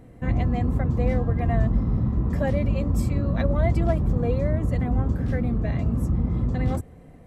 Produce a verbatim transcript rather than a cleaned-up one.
And then from there, we're gonna cut it into, I want to do like layers, and I want curtain bangs. And I also